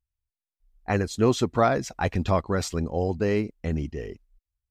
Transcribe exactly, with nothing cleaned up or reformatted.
And it's no surprise, I can talk wrestling all day, any day.